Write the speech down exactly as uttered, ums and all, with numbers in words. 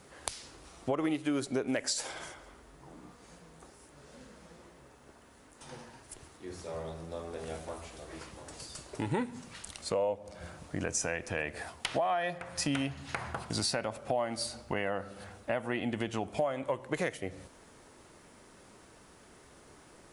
What do we need to do next? Use our nonlinear function of these points. Mm-hmm. So we let's say take y, t is a set of points where every individual point, or we can actually